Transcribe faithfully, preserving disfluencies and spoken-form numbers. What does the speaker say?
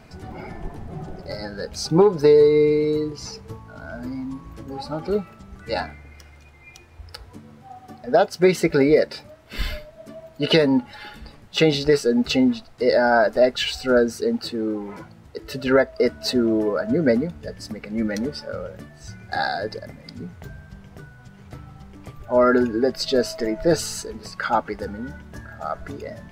And let's move this. I mean, horizontally? Yeah. And that's basically it. You can change this and change uh, the extras into to direct it to a new menu. Let's make a new menu. So let's add a menu. Or let's just delete this and just copy the menu. Copy and